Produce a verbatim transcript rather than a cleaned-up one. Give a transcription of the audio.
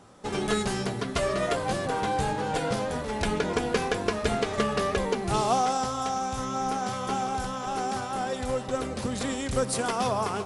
ئای وەک دەمکوژی بە چاوان